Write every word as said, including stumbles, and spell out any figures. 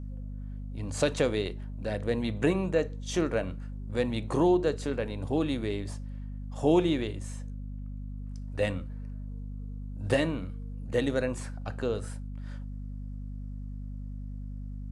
in such a way that when we bring the children, when we grow the children in holy ways, holy ways, then, then deliverance occurs.